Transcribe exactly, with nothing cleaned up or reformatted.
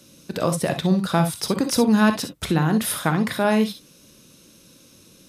aus der Atomkraft zurückgezogen hat, plant Frankreich